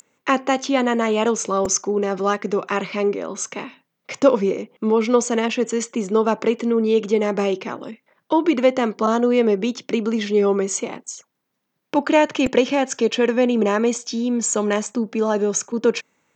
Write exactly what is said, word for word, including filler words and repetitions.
A Tatiana na Jaroslavskú na vlak do Archangelska. Kto vie, možno sa naše cesty znova pretnú niekde na Bajkale. Obidve tam plánujeme byť približne o mesiac. Po krátkej prechádzke Červeným námestím som nastúpila do skutočného